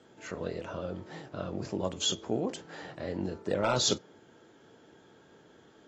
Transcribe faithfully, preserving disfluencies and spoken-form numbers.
at home uh, with a lot of support, and that there are